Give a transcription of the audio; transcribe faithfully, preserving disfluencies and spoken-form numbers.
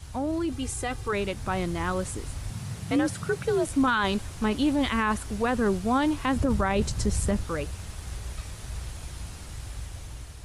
only be separated by analysis. And a scrupulous mind might even ask whether one has the right to separate.